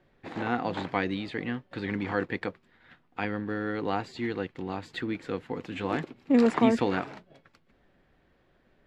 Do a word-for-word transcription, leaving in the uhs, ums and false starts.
If not, I'll just buy these right now because they're gonna be hard to pick up. I remember last year, like the last two weeks of fourth of July, it was hard. These sold out.